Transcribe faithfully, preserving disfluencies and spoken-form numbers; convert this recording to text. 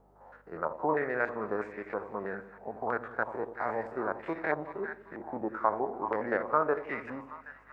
Et ben, pour les ménages modestes et classes moyennes, on pourrait tout à fait avancer la totalité du coût des travaux. Aujourd'hui, il y a plein d'aides qui existent